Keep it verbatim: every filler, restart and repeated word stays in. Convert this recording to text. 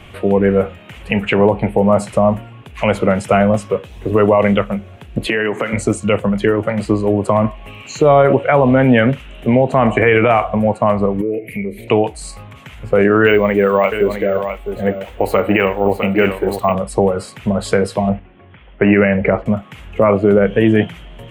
for whatever temperature we're looking for most of the time, unless we're doing stainless, but because we're welding different material thicknesses to different material thicknesses all the time. So with aluminium, the more times you heat it up, the more times it warps and distorts. So you really want to get it right really first go. Right first and go. Also, if you get it looking good first time, it's always most satisfying for you and the customer. Try to do that easy.